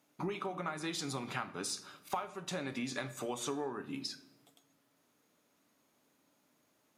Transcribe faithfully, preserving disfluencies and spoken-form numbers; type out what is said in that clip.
Greek organizations on campus, five fraternities and four sororities.